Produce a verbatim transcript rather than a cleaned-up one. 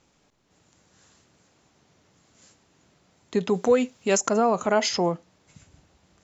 ты тупой я сказала хорошо